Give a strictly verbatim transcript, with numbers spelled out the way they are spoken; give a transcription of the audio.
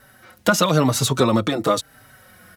Tässä ohjelmassa sukellamme pintaa